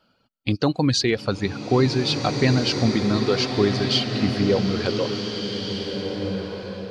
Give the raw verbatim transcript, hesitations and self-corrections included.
Então comecei a fazer coisas apenas combinando as coisas que via ao meu redor.